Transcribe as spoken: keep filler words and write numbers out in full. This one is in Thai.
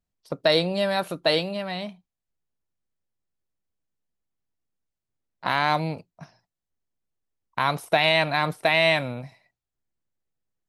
สเต็งใช่ไหมครับสเต็งใช่ไหมอาร์มอาร์มสแตนอาร์มสแตน